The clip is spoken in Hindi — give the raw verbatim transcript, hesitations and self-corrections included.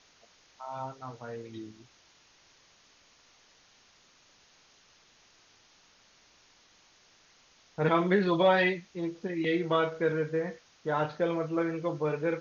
हाँ ना भाई। अरे हम भी सुबह एक एक से यही बात कर रहे थे कि आजकल मतलब इनको बर्गर